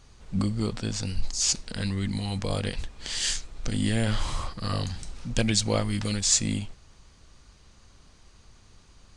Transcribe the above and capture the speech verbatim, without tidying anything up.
Google this and and read more about it. But yeah, um, that is why we're going to see